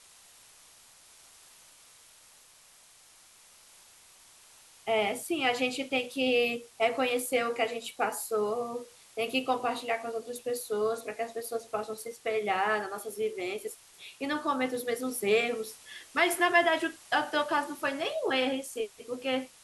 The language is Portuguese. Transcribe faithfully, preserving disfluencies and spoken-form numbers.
É, sim, a gente tem que reconhecer o que a gente passou, tem que compartilhar com as outras pessoas, para que as pessoas possam se espelhar nas nossas vivências e não cometam os mesmos erros. Mas, na verdade, o, o teu caso não foi nenhum erro em si, porque